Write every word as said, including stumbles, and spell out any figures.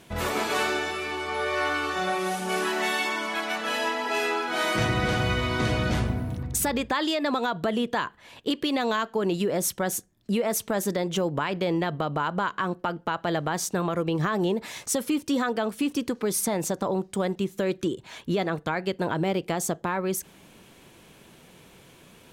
Sa detalye ng mga balita, ipinangako ni U S Pres- U S President Joe Biden na bababa ang pagpapalabas ng maruming hangin sa fifty hanggang fifty-two percent sa taong twenty thirty. Yan ang target ng Amerika sa Paris